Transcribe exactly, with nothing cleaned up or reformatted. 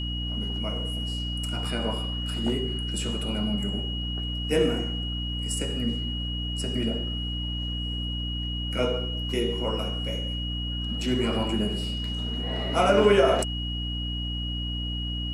avec my office. Après avoir prié, je suis retourné à mon bureau. Then night. Et cette nuit, cette nuit-là, God gave her life back. Dieu lui a rendu la vie. Alléluia.